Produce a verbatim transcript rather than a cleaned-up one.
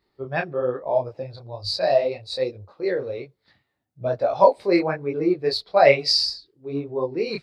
remember all the things I'm going to say and say them clearly. But uh, hopefully when we leave this place, we will leave